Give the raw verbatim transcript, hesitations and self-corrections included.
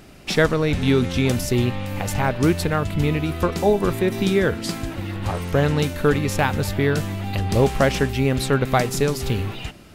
Chevrolet Buick G M C has had roots in our community for over fifty years. Our friendly, courteous atmosphere and low-pressure G M certified sales team